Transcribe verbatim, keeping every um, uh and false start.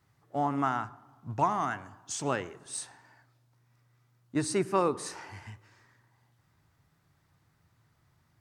on my bond slaves. You see, folks,